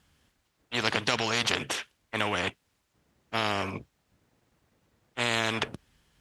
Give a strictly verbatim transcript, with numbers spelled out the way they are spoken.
be like a double agent in a way. Um, and